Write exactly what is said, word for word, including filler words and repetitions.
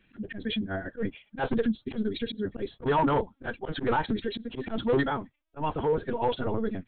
the transmission uh, occurring. That's the difference because of the restrictions that are in place. We all know that once we relax the restrictions, the case house will rebound. Come off the hose, it'll all start all over again.